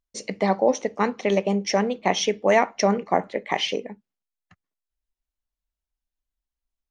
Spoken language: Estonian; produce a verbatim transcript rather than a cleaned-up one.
et teha koostööd countrylegend Johnny Cashi poja John Carter Cashiga.